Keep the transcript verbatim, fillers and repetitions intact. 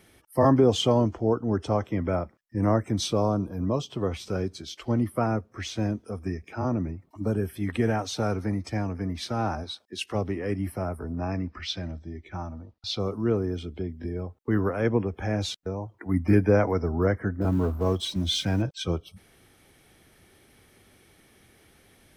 Farm Bill is so important. We're talking about in Arkansas and, and most of our states, it's twenty-five percent of the economy. But if you get outside of any town of any size, it's probably eighty-five or ninety percent of the economy. So it really is a big deal. We were able to pass a bill. We did that with a record number of votes in the Senate. So it's